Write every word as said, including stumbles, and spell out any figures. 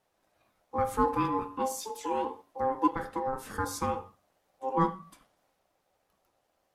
La fontaine est située dans le département français du Lot.